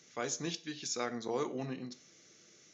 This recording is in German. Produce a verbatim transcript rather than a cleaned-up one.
weiß nicht, wie ich es sagen soll, ohne ihn